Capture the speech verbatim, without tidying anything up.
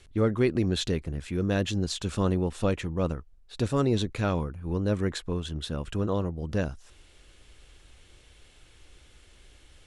You are greatly mistaken if you imagine that Stefani will fight your brother. Stefani is a coward who will never expose himself to an honorable death.